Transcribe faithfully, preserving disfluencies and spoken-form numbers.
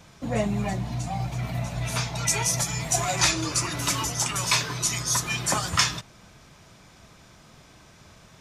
Ren, ren.